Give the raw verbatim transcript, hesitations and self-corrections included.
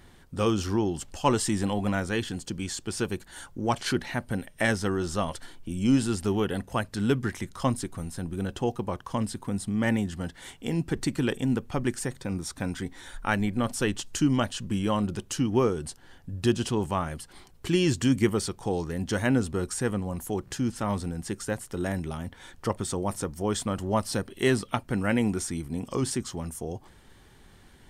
those rules, policies and organizations to be specific, what should happen as a result. He uses the word, and quite deliberately, consequence, and we're going to talk about consequence management, in particular in the public sector in this country. I need not say it's too much beyond the two words, digital vibes. Please do give us a call then. Johannesburg seven one four, two thousand six, that's the landline. Drop us a WhatsApp voice note. WhatsApp is up and running this evening, oh six one four,